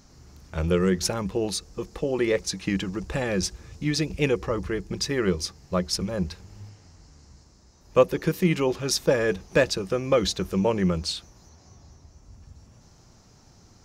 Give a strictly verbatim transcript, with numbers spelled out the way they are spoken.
And there are examples of poorly executed repairs using inappropriate materials like cement. But the cathedral has fared better than most of the monuments.